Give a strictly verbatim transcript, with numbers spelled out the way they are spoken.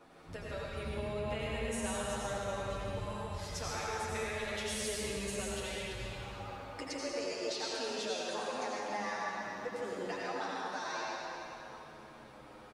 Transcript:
The boat people, they themselves are boat people, so I was very interested in the subject. Kính thưa quý vị, sau khi rời khỏi Canada, Bích Phương đã có mặt tại